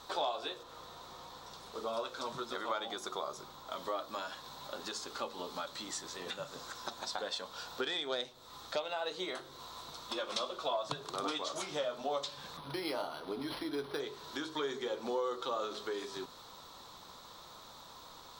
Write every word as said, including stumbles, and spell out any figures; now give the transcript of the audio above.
closet with all the comforts. Everybody gets a closet. I brought my uh, just a couple of my pieces here, nothing special. But anyway, coming out of here, you have another closet, another which closet. we have more. Dion, when you see this thing, this place got more closet space.